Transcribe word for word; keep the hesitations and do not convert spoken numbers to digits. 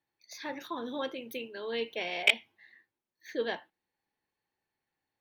ฉันขอโทษจริง ๆ นะเว้ยแก คือแบบ